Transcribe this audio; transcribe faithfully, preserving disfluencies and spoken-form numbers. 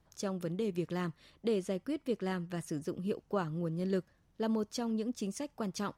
trong vấn đề việc làm để giải quyết việc làm và sử dụng hiệu quả nguồn nhân lực là một trong những chính sách quan trọng